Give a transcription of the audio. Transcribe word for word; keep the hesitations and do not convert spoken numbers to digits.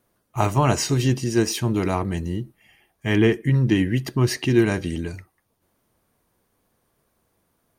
Avant la soviétisation de l'Arménie, elle est une des huit mosquées de la ville.